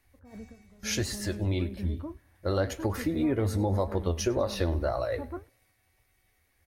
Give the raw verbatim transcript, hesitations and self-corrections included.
Wszyscy umilkli, lecz po chwili rozmowa potoczyła się dalej.